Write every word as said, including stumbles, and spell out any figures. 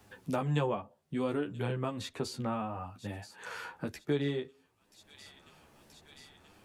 남녀와 유아를 멸망시켰으나. 네. 특별히